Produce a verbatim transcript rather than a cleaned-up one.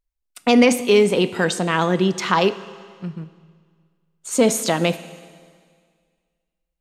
And this is a personality type mm-hmm. system. If